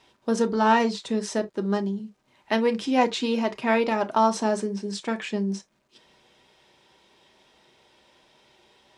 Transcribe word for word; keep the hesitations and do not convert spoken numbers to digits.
was obliged to accept the money, and when Kihachi had carried out Alsazen's instructions,